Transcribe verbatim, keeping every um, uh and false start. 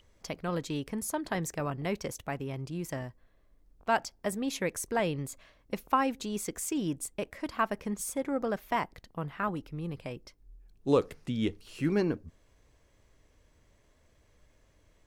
Technology can sometimes go unnoticed by the end user. But, as Misha explains, if five G succeeds, it could have a considerable effect on how we communicate. Look, the human